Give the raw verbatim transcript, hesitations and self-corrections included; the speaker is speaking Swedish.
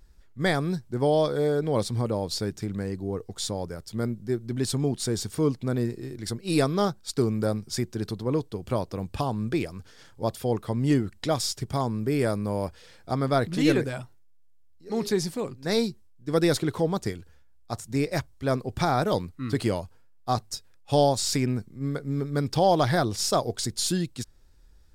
Men det var eh, några som hörde av sig till mig igår och sa det att men det, det blir så motsägelsefullt när ni liksom ena stunden sitter i Toto Balotto och pratar om pannben och att folk har mjukglass till pannben och ja men verkligen. Blir det det? Motsägelsefullt? Nej, det var det jag skulle komma till. Att det är äpplen och päron mm. tycker jag. Att ha sin m- mentala hälsa och sitt psykiska